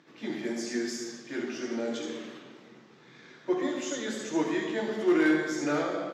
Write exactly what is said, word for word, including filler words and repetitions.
Kim więc jest pielgrzym nadziei? Po pierwsze, jest człowiekiem, który zna